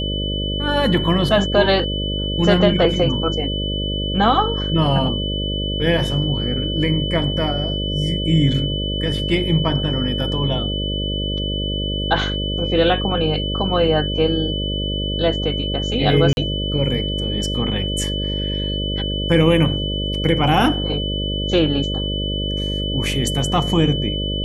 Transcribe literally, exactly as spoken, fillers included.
Ah, yo conozco Estás con el una amiga setenta y que seis por no. ciento ¿No? No, vea, a esa mujer le encanta ir casi que en pantaloneta a todo lado. Ah, prefiere la comodidad, comodidad que el- la estética, ¿sí? Algo Es así. correcto, es correcto. Pero bueno, ¿preparada? Sí, sí, lista. Uy, esta está fuerte.